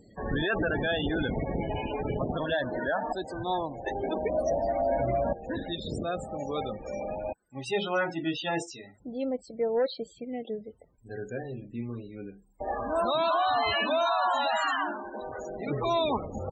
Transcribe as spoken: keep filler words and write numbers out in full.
Привет, дорогая Юля. Поздравляем тебя с этим новым две тысячи шестнадцатым годом. Мы все желаем тебе счастья. Дима тебя очень сильно любит. Дорогая, любимая Юля.